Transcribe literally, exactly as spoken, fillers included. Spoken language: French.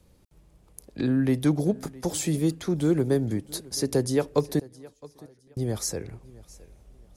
Les deux groupes poursuivaient tous deux le même but, c'est-à-dire obtenir universel.